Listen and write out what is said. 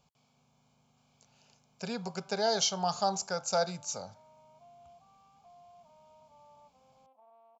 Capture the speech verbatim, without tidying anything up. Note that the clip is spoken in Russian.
три богатыря и шамаханская царица